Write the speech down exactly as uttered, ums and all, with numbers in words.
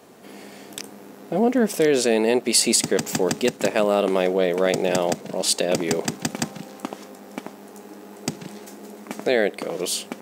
I wonder if there's an N P C script for "Get the hell out of my way right now, I'll stab you." There it goes.